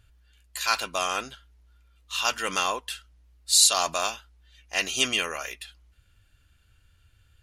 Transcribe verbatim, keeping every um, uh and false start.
Qataban, Hadramaut, Saba, and Himyarite.